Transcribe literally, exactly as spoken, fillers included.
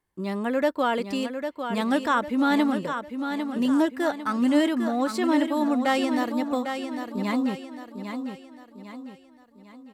ഞങ്ങളുടെ ക്വാളിറ്റിയിൽ ഞങ്ങൾക്ക് അഭിമാനമുണ്ട്. നിങ്ങൾക്ക് അങ്ങനെയൊരു മോശം അനുഭവം ഉണ്ടായി എന്നറിഞ്ഞപ്പോ ഞാൻ